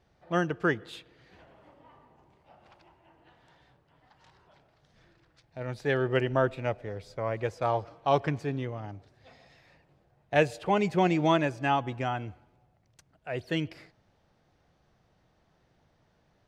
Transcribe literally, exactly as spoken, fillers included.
learn to preach. I don't see everybody marching up here, so I guess I'll I'll continue on. As twenty twenty-one has now begun, I think